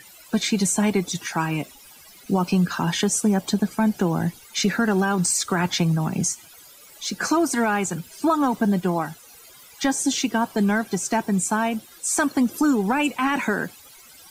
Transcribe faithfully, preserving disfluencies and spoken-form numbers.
but she decided to try it. Walking cautiously up to the front door, she heard a loud scratching noise. She closed her eyes and flung open the door. Just as she got the nerve to step inside, something flew right at her.